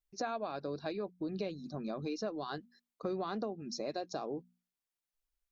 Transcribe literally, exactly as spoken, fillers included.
渣華道體育館嘅兒童遊戲室玩，佢玩到唔捨得走